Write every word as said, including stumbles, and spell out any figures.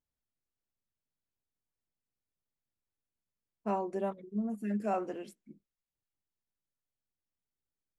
Kaldıramam ama sen kaldırırsın.